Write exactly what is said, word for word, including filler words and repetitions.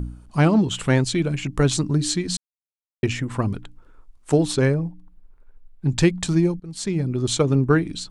I almost fancied I should presently see issue from it, full sail, and take to the open sea under the southern breeze.